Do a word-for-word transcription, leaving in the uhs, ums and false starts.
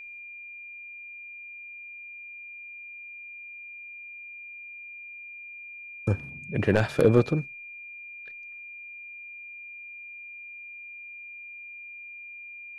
جناح في ايفرتون.